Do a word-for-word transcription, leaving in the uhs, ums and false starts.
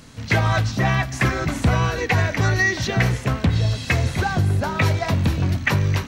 George Jackson, solid demolition.